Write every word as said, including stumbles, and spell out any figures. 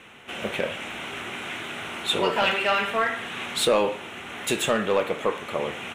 Okay. So what color are we going for? So to turn to like a purple color.